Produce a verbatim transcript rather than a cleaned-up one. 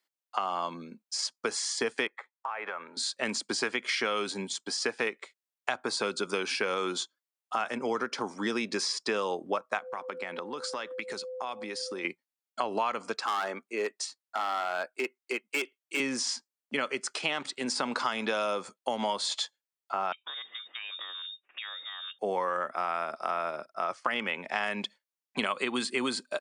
um, specific items and specific shows and specific episodes of those shows uh, in order to really distill what that propaganda looks like, because obviously a lot of the time it uh, it it it is, you know, it's camped in some kind of almost uh, or uh, uh, uh, framing, and you know, it was it was